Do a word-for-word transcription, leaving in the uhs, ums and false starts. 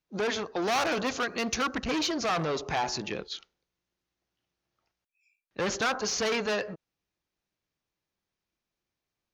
there's a lot of different interpretations on those passages. And it's not to say that